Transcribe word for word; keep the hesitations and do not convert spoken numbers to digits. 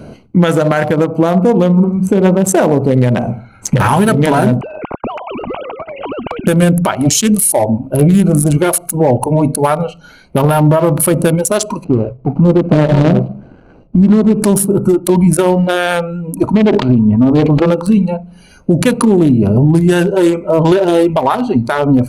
Mas a marca da planta, lembro-me de ser a da Cela, estou enganado. Não, era planta. Pá, eu cheio de fome, a vida de jogar futebol com oito anos, eu lembrava perfeitamente, sabes porquê? Porque não havia televisão, e não havia televisão na, eu comia na cozinha, não havia televisão na cozinha. O que é que eu lia? Eu lia a, a, a, a embalagem, estava à minha